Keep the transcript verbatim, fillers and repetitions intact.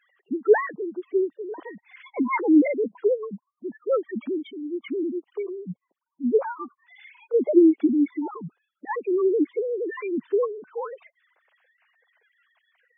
gladly to see the man, and having read it through with close attention, returned it saying, "Well, if it is to be so, I can only say that I am feeling for it."